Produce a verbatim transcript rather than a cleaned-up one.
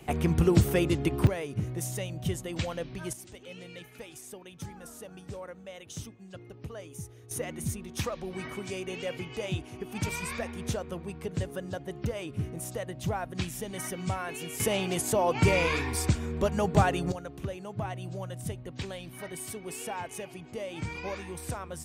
Black and blue faded to gray. The same kids they wanna be is spitting in their face, so they dream of semi-automatic shooting up the place. Sad to see the trouble we created every day. If we just respect each other, we could live another day. Instead of driving these innocent minds insane, it's all games. But nobody wanna play, nobody wanna take the blame for the suicides every day, or the Osamas